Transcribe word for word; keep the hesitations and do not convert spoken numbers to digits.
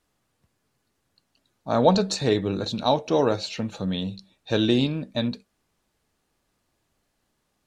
I want a table at an outdoor restaurant for me, Helene and